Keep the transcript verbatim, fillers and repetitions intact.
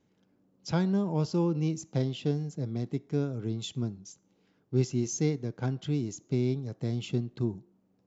China also needs pensions and medical arrangements which he said the country is paying attention to